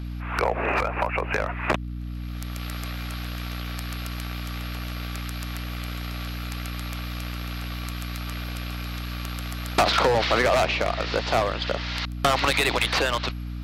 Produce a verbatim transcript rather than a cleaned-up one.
Golf, uh, Marshall Sierra. That's cool. Have you got that shot of the tower and stuff? I'm gonna get it when you turn onto